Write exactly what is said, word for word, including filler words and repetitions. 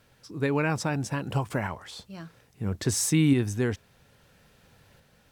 They went outside and sat and talked for hours. Yeah. You know, to see if there's